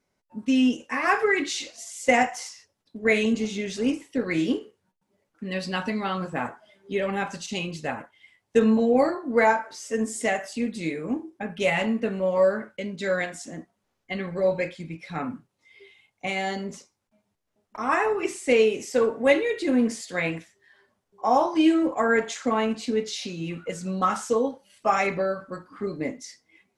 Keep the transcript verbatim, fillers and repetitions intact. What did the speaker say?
The average set range is usually three, and there's nothing wrong with that. You don't have to change that. The more reps and sets you do, again, the more endurance and, and aerobic you become. And I always say, so when you're doing strength, all you are trying to achieve is muscle fiber recruitment.